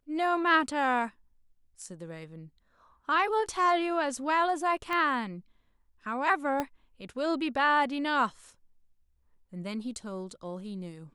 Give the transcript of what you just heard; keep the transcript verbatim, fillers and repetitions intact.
"No matter," said the Raven. "I will tell you as well as I can. However, it will be bad enough." And then he told all he knew.